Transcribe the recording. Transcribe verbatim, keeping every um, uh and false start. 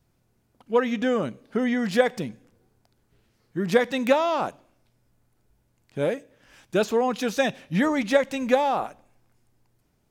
What are you doing? Who are you rejecting? You're rejecting God. Okay? That's what I want you to understand. You're rejecting God.